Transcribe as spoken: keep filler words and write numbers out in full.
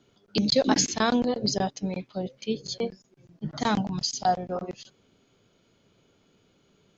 Ibyo asanga bizatuma iyi politike itanga umusaruro wifuza